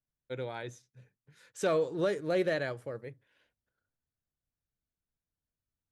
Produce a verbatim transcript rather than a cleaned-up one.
So do I. So lay lay that out for me.